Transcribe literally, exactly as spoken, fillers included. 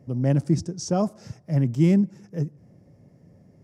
to manifest itself. And again, it,